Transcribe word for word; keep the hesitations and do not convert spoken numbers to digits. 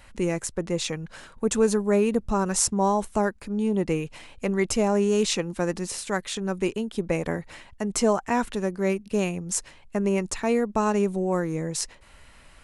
the expedition, which was a raid upon a small Thark community in retaliation for the destruction of the incubator until after the Great Games and the entire body of warriors